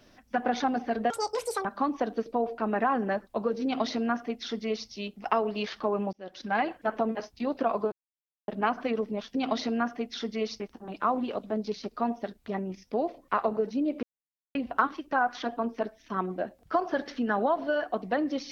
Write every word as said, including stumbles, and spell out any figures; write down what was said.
Zapraszamy serdecznie na koncert zespołów kameralnych o godzinie osiemnastej trzydzieści w auli Szkoły Muzycznej. Natomiast jutro o godzinie czternastej, również o osiemnastej trzydzieści w samej auli odbędzie się koncert pianistów, a o godzinie piętnastej w amfiteatrze koncert samby. Koncert finałowy odbędzie się